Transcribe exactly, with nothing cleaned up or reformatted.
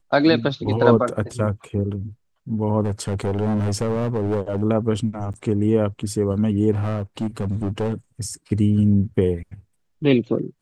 अगले प्रश्न की तरफ बहुत बढ़ते हैं। अच्छा खेल रहे हैं, बहुत अच्छा खेल रहे हैं भाई साहब आप। और ये अगला प्रश्न आपके लिए, आपकी सेवा में, ये रहा आपकी कंप्यूटर स्क्रीन पे। बिल्कुल।